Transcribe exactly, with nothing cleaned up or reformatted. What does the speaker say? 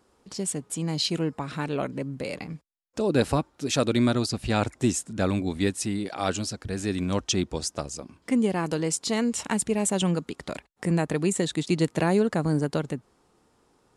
Ce să ține șirul paharelor de bere? Teo, de fapt, și-a dorit mereu să fie artist. De-a lungul vieții a ajuns să creeze din orice ipostază. Când era adolescent, aspira să ajungă pictor. Când a trebuit să-și câștige traiul ca vânzător de